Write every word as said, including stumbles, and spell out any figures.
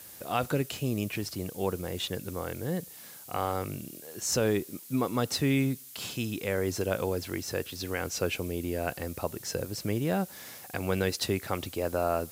I've got a keen interest in automation at the moment. Um, so my, my two key areas that I always research is around social media and public service media. And when those two come together,